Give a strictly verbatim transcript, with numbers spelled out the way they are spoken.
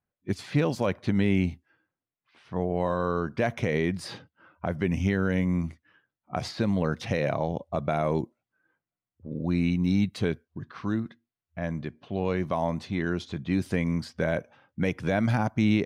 it feels like to me for decades, I've been hearing a similar tale about we need to recruit and deploy volunteers to do things that make them happy